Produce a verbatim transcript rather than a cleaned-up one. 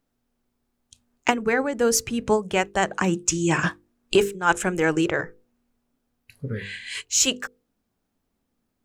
And where would those people get that idea if not from their leader? Right. She